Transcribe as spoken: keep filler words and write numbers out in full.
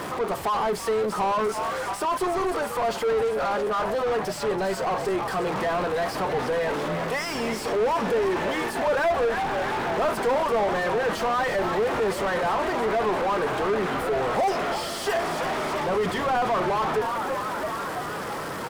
with the five same cars, so it's a little bit frustrating. Uh, you know, I'd really like to see a nice update coming down in the next couple of days, days, or days, weeks, whatever. Let's go though, man. We're gonna try and win this right now. I don't think we've ever won a derby before. Holy shit! Now we do have our locked in.